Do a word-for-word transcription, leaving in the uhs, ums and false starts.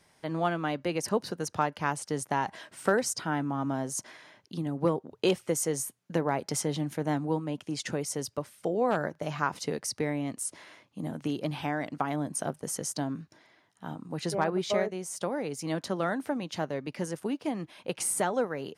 And one of my biggest hopes with this podcast is that first-time mamas, you know, will, if this is the right decision for them, will make these choices before they have to experience, you know, the inherent violence of the system, um, which is yeah, why we share these stories, you know, to learn from each other. Because if we can accelerate